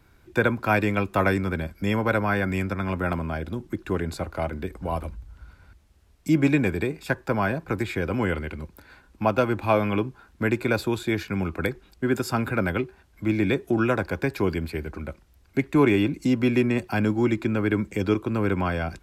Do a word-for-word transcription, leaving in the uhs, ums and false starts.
ഇത്തരം കാര്യങ്ങൾ തടയുന്നതിന് നിയമപരമായ നിയന്ത്രണങ്ങൾ വേണമെന്നായിരുന്നു വിക്ടോറിയൻ സർക്കാരിൻ്റെ വാദം. ഈ ബില്ലിനെതിരെ ശക്തമായ പ്രതിഷേധം ഉയർന്നിരുന്നു. മതവിഭാഗങ്ങളും മെഡിക്കൽ അസോസിയേഷനും ഉൾപ്പെടെ വിവിധ സംഘടനകൾ ബില്ലിലെ ഉള്ളടക്കത്തെ ചോദ്യം ചെയ്തിട്ടുണ്ട്. വിക്ടോറിയയിൽ ഈ ബില്ലിനെ അനുകൂലിക്കുന്നവരും എതിർക്കുന്നവരുമായ